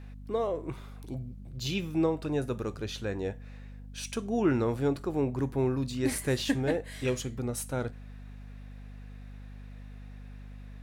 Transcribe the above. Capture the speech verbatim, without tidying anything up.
no, dziwną to nie jest dobre określenie. Szczególną, wyjątkową grupą ludzi jesteśmy. Ja już jakby na start